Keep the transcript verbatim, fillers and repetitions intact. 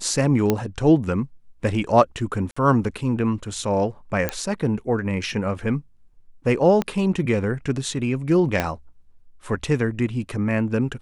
Samuel had told them that he ought to confirm the kingdom to Saul by a second ordination of him, they all came together to the city of Gilgal, for thither did he command them to